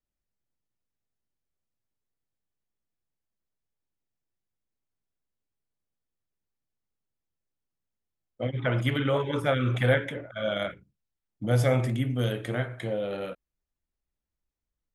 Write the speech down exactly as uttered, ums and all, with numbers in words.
انت بتجيب اللي هو مثلا كراك، آه، مثلا تجيب كراك